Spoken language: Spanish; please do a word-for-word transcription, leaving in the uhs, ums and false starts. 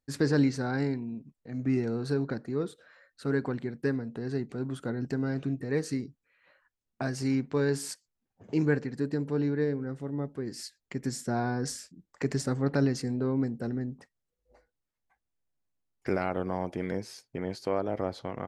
especializada en, en videos educativos sobre cualquier tema. Entonces ahí puedes buscar el tema de tu interés y así puedes invertir tu tiempo libre de una forma pues que te estás, que te está fortaleciendo mentalmente. Claro, no, tienes, tienes toda la razón.